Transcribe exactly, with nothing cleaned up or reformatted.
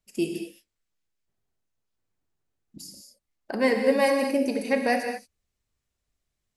كتير. طب بما انك انت بتحبي